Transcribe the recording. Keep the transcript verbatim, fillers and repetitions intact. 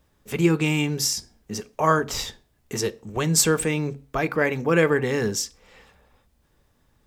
video games? Is it art? Is it windsurfing, bike riding, whatever it is?